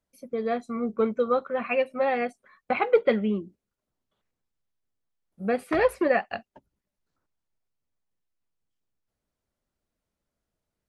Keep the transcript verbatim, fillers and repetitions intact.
حصة الرسم، وكنت بكره حاجة اسمها رسم. بحب التلوين بس رسم لا.